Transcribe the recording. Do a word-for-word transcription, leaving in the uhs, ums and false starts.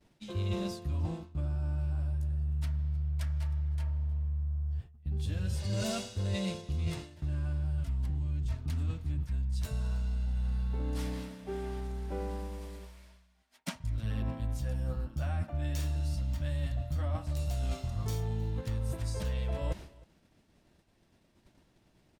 Years go by, in just a blink of an eye, would you look at the time? Let me tell it like this: a man crosses the road, it's the same old